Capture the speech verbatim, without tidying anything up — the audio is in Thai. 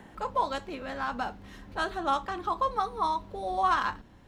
ก็ปกติเวลาแบบเราทะเลาะกันเขาก็มาง้อกูอ่ะ